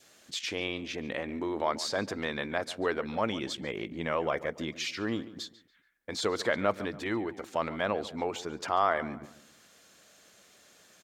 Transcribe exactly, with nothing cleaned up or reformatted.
change and, and move on sentiment. And that's where the money is made, you know, like at the extremes. And so it's got nothing to do with the fundamentals most of the time.